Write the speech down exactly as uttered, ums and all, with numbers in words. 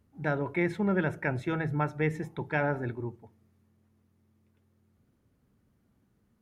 dado que es una de las canciones más veces tocadas del grupo.